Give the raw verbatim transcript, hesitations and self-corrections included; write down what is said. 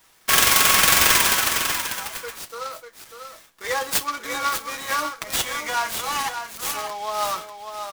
Fixed up, fixed up. But yeah, I just want to do that video and show you guys that. So, uh,